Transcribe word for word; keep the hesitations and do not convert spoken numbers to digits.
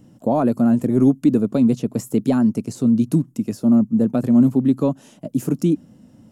scuole, con altri gruppi, dove poi invece queste piante che sono di tutti, che sono del patrimonio pubblico, eh, i frutti